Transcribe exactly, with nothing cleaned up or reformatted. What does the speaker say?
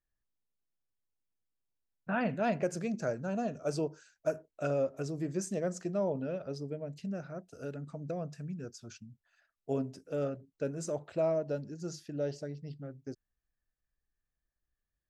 Nein, nein, ganz im Gegenteil. Nein, nein. Also, äh, äh, also wir wissen ja ganz genau, ne? Also wenn man Kinder hat, äh, dann kommen dauernd Termine dazwischen. Und äh, dann ist auch klar, dann ist es vielleicht, sage ich nicht mal,